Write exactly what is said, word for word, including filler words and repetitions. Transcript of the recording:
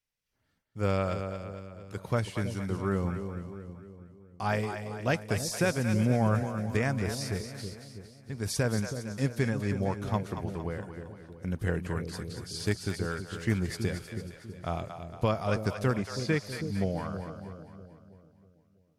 the the questions in the room. I like the seven more than the six. I think the seven's infinitely more comfortable to wear than a pair of Jordan sixes. Sixes are extremely stiff, uh, but I like the thirty-six more.